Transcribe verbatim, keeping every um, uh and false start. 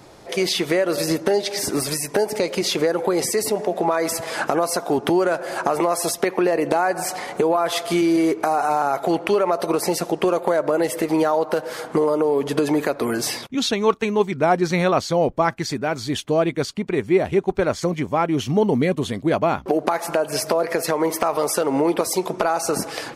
que estiveram, os visitantes, os visitantes que aqui estiveram, conhecessem um pouco mais a nossa cultura, as nossas peculiaridades. Eu acho que a, a cultura mato-grossense, a cultura cuiabana esteve em alta no ano de dois mil e quatorze. E o senhor tem novidades em relação ao Parque Cidades Históricas, que prevê a recuperação de vários monumentos em Cuiabá? O Parque Cidades Históricas realmente está avançando muito. As cinco praças